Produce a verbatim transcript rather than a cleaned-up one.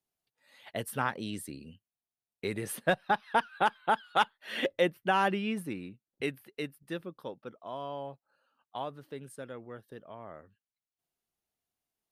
It's not easy. It is It's not easy. It's it's difficult, but all all the things that are worth it are.